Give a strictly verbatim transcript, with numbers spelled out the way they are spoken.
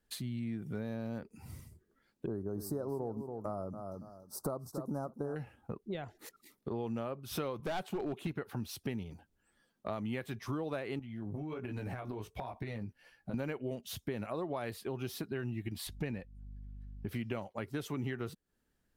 see that. There you go. You see that little uh, stub sticking out there? Yeah. The little nub. So that's what will keep it from spinning. Um, you have to drill that into your wood and then have those pop in, and then it won't spin. Otherwise, it'll just sit there and you can spin it if you don't. Like this one here does.